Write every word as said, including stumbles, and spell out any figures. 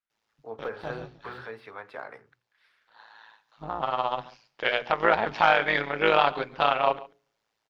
我本身不是很喜欢贾玲。啊，对，他不是还拍了那个什么《热辣滚烫》，然后